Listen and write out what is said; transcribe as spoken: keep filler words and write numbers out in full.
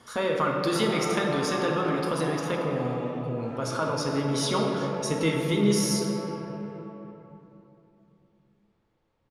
très, enfin, le deuxième extrait de cet album et le troisième extrait qu'on qu'on passera dans cette émission, c'était Venice